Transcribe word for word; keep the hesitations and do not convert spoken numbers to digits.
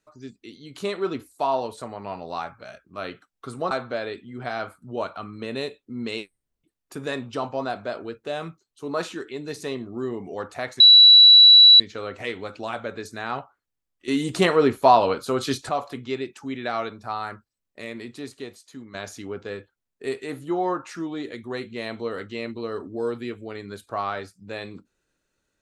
because you can't really follow someone on a live bet. Like, because once live bet it, you have what, a minute maybe to then jump on that bet with them. So unless you're in the same room or texting each other like, hey, let's live bet this now, you can't really follow it. So it's just tough to get it tweeted out in time, and it just gets too messy with it. If you're truly a great gambler, a gambler worthy of winning this prize, then